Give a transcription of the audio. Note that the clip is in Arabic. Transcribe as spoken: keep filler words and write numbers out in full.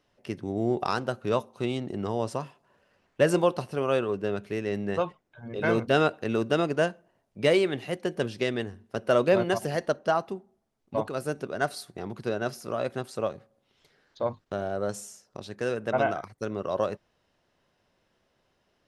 متأكد وعندك يقين ان هو صح، لازم برضه تحترم الرأي اللي قدامك. ليه؟ لان بالظبط يعني اللي فعلا. قدامك اللي قدامك ده جاي من حتة انت مش جاي منها، فانت لو جاي الله من نفس ينور. الحتة بتاعته صح. ممكن مثلا تبقى نفسه، يعني ممكن تبقى نفس رأيك نفس رأيه. صح. فبس عشان كده بقيت دايما انا لا احترم الآراء